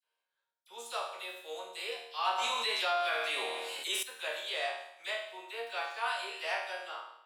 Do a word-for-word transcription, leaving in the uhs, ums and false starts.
तुस अपने फोन दे आदि होंदे जा करदे हो, इस करियै मैं तुंदे कशा एह् लै करना।